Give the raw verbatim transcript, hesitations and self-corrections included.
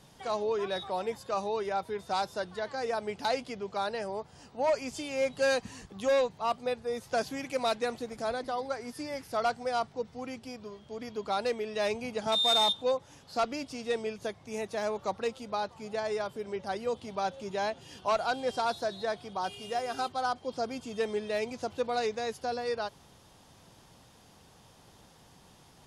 का हो, इलेक्ट्रॉनिक्स का हो या फिर साज सज्जा का या मिठाई की दुकानें हो, वो इसी एक जो आप मैं इस तस्वीर के माध्यम से दिखाना चाहूँगा, इसी एक सड़क में आपको पूरी की दु, पूरी दुकानें मिल जाएंगी जहां पर आपको सभी चीज़ें मिल सकती हैं, चाहे वो कपड़े की बात की जाए या फिर मिठाइयों की बात की जाए और अन्य साज सज्जा की बात की जाए, यहाँ पर आपको सभी चीज़ें मिल जाएंगी। सबसे बड़ा इधर स्थल है